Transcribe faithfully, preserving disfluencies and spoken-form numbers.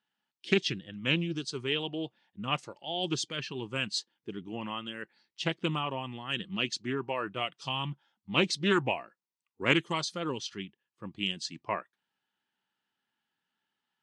kitchen and menu that's available, and not for all the special events that are going on there. Check them out online at mikes beer bar dot com. Mike's Beer Bar, right across Federal Street from P N C Park.